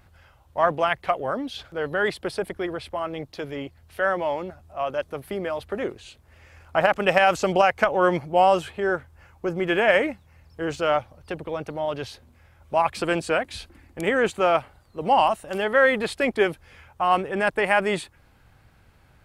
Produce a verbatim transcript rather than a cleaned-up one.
are black cutworms. They're very specifically responding to the pheromone uh, that the females produce. I happen to have some black cutworm moths here with me today. Here's a typical entomologist box of insects, and here is the, the moth, and they're very distinctive um, in that they have these